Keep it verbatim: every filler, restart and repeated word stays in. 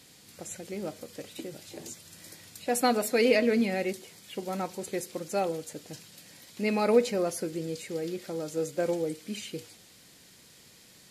Посолила, поперчила сейчас. Сейчас надо своей Алене говорить, чтобы она после спортзала вот это не морочила собі нічого, а їхала за здоровою пищей.